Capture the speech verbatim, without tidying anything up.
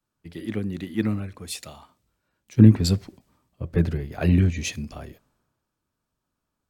이게 이런 일이 일어날 것이다. 주님께서 부 어 베드로에게 알려주신 바예요.